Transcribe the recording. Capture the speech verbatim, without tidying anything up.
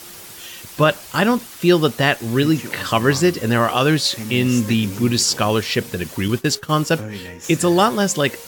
But I don't feel that that really covers it, and there are others in the Buddhist scholarship that agree with this concept. It's a lot less like